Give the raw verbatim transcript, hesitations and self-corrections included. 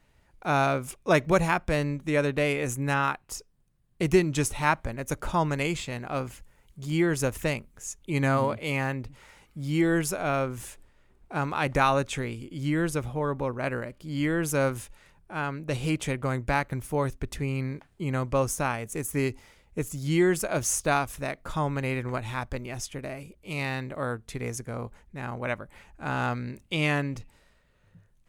of like what happened the other day is not, it didn't just happen. It's a culmination of years of things, you know, mm. and years of um, idolatry, years of horrible rhetoric, years of um, the hatred going back and forth between, you know, both sides. It's the, it's years of stuff that culminated in what happened yesterday and, or two days ago now, whatever. Um, and